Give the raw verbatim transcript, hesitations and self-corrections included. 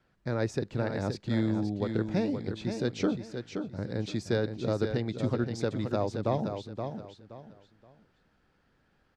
And I said, can I ask you what they're paying? And she said, sure. And she said, uh, they're paying me two hundred seventy thousand dollars.